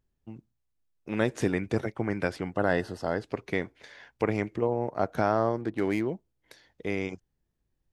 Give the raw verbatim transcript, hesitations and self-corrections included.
un- una excelente recomendación para eso, ¿sabes? Porque, por ejemplo, acá donde yo vivo, eh,